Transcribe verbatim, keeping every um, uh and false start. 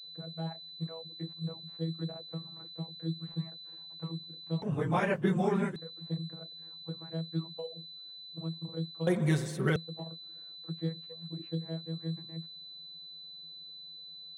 We might have to do more than we might have to do both. Clayton gives us the rest of our projections. We should have them in the next